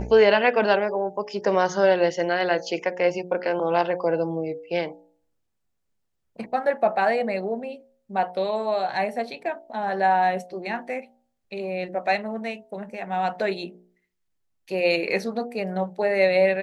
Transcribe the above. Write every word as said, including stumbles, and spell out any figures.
¿Pudieras recordarme como un poquito más sobre la escena de la chica que decís porque no la recuerdo muy bien? Es cuando el papá de Megumi mató a esa chica, a la estudiante. Eh, el papá de Megumi, ¿cómo es que se llamaba? Toyi, que es uno que no puede ver